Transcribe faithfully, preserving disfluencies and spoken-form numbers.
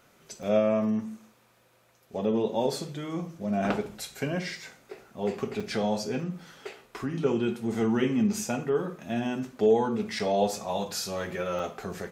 Um, what I will also do when I have it finished, I'll put the jaws in, preload it with a ring in the center and bore the jaws out so I get a perfect